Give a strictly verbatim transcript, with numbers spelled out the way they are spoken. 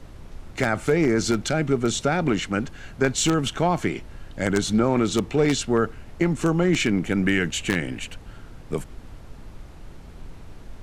Cafe is a type of establishment that serves coffee and is known as a place where information can be exchanged.